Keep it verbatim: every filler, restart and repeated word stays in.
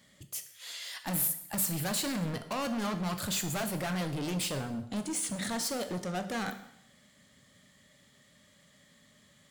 אז הסביבה שלנו מאוד מאוד מאוד חשובה, וגם ההרגלים שלנו. הייתי שמחה שלטובת ה...